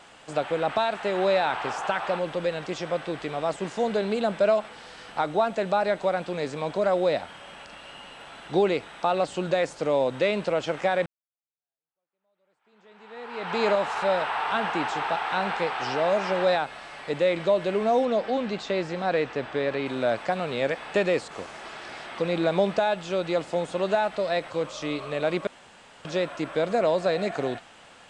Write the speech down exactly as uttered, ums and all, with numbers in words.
Da quella parte U E A che stacca molto bene, anticipa tutti, ma va sul fondo. Il Milan però agguanta il Bari al quarantunesimo, ancora U E A. Guli, palla sul destro, dentro a cercare, respinge Indiveri e Birov anticipa anche George U E A ed è il gol dell'uno a uno, undicesima rete per il cannoniere tedesco. Con il montaggio di Alfonso Lodato, eccoci nella ripresa, Getti per De Rosa e Necruti